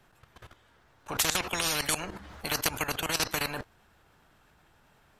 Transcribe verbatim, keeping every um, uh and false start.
Potser és el color de la llum i la temperatura depenen.